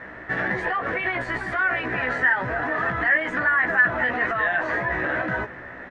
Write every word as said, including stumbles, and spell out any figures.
Stop feeling so sorry for yourself. There is life after divorce. Yeah.